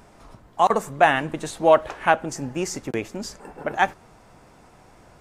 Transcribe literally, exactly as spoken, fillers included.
out of band, which is what happens in these situations, but actually